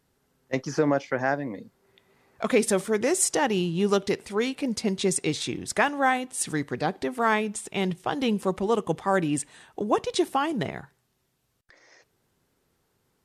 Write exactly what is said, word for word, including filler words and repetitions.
Thank you so much for having me. Okay, so for this study, you looked at three contentious issues: gun rights, reproductive rights, and funding for political parties. What did you find there?